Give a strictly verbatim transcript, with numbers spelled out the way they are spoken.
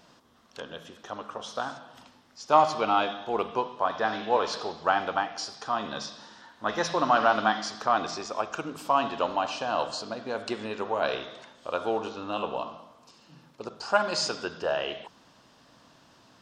Don't know if you've come across that. It started when I bought a book by Danny Wallace called Random Acts of Kindness. And I guess one of my random acts of kindness is that I couldn't find it on my shelves, so maybe I've given it away, but I've ordered another one. But the premise of the day